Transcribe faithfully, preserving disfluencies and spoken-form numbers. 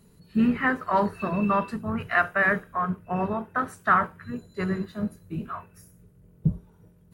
He has also notably appeared on all of the "Star Trek" television spin-offs.